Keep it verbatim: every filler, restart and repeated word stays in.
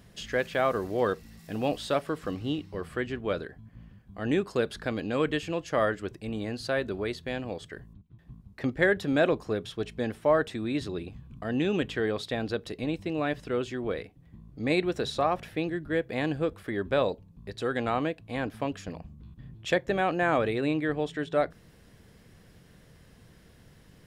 stretch out or warp, and won't suffer from heat or frigid weather. Our new clips come at no additional charge with any inside the waistband holster. Compared to metal clips which bend far too easily, our new material stands up to anything life throws your way. Made with a soft finger grip and hook for your belt, it's ergonomic and functional. Check them out now at alien gear holsters dot com.